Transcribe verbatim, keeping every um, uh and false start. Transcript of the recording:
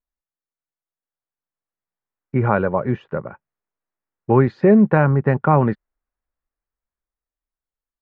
Ihaileva ystävä. Voi sentään miten kaunis.